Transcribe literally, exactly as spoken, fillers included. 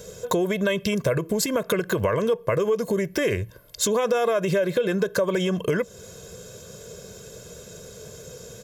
Covid nineteen தடுப்பூசி மக்களுக்கு வழங்கப்படுவது குறித்து சுகாதார அதிகாரிகள் எந்த கவலையும் எழு